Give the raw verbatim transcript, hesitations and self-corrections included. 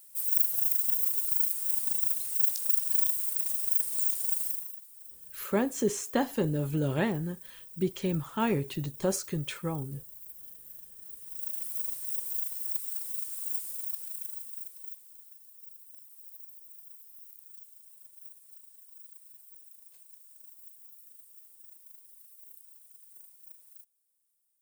Francis Stephen of Lorraine became heir to the Tuscan throne.